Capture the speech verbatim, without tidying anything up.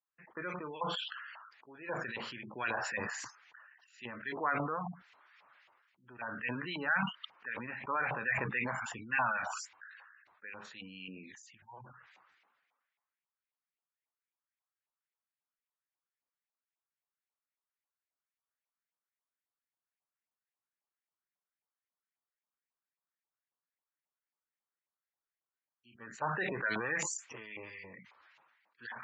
pero que vos pudieras elegir cuál haces, siempre y cuando durante el día termines todas las tareas que tengas asignadas. Pero si, si vos... Y pensaste que tal vez eh, las